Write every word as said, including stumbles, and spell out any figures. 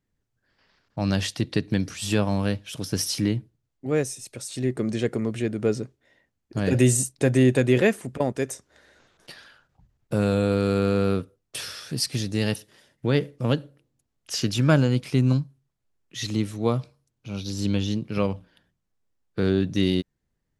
En acheter peut-être même plusieurs en vrai. Je trouve ça stylé. Ouais, c'est super stylé, comme déjà comme objet de base. T'as Ouais. des, t'as des, t'as des refs ou pas en tête? Euh... pff, Est-ce que j'ai des rêves? Ouais, en fait, j'ai du mal avec les noms. Je les vois, genre je les imagine, genre euh, des...